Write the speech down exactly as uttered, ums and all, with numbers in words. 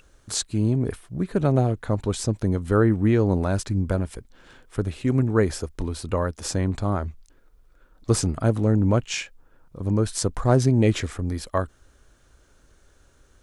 scheme if we could now accomplish something of very real and lasting benefit for the human race of Pellucidar at the same time. Listen, I've learned much of a most surprising nature from these arc